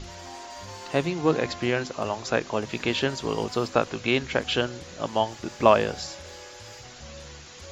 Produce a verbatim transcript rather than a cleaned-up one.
Having work experience alongside qualifications will also start to gain traction among employers.